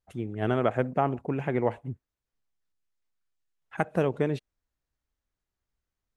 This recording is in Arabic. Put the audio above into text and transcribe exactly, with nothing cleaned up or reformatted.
تيم، يعني انا بحب اعمل كل حاجه لوحدي حتى لو كان